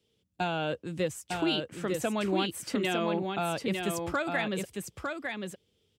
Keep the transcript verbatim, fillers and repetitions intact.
uh, this tweet uh, from this someone tweet wants to know, uh, to if, know this program uh, is, if this program is